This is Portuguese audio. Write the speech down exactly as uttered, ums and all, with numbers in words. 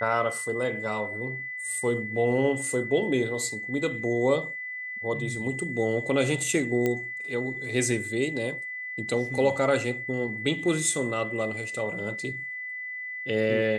Cara, foi legal, viu? Foi bom, foi bom mesmo, assim, comida boa, rodízio Uhum. muito bom. Quando a gente chegou, eu reservei, né? Então Sim. colocaram a gente num- bem posicionado lá no restaurante.